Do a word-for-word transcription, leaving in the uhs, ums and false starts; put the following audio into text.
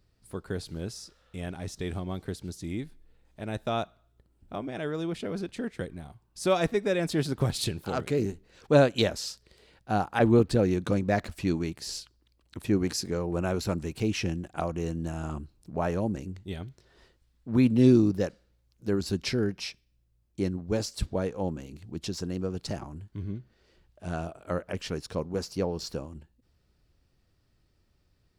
for Christmas, and I stayed home on Christmas Eve, and I thought, oh, man, I really wish I was at church right now. So I think that answers the question for okay. me. Okay. Well, yes. Uh, I will tell you, going back a few weeks, a few weeks ago when I was on vacation out in um, Wyoming, yeah, we knew that there was a church in West Wyoming, which is the name of a town, mm-hmm. uh, or actually it's called West Yellowstone.